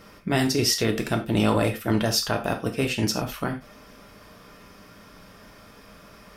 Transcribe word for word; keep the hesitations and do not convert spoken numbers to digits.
Manzi steered the company away from desktop application software.